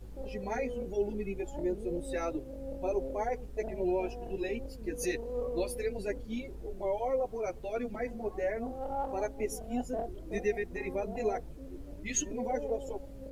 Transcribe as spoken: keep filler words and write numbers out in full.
de mais um volume de investimentos anunciado para o Parque Tecnológico do Leite. Quer dizer, nós teremos aqui o maior laboratório mais moderno para a pesquisa de derivado de lácteo. Isso que não vai ajudar só